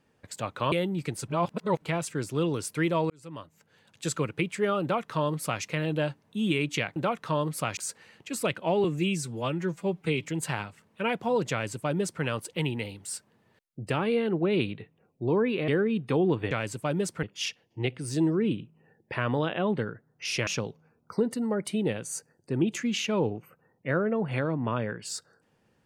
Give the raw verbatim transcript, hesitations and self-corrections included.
dot com. Again, you can support the podcast for as little as three dollars a month. Just go to patreon.com slash Canada EHX.com slash just like all of these wonderful patrons have. And I apologize if I mispronounce any names. Diane Wade, Lori Gary Dolovich, if I mispronounce, Nick Zinri, Pamela Elder, Shashel, Clinton Martinez, Dimitri Shove, Aaron O'Hara Myers,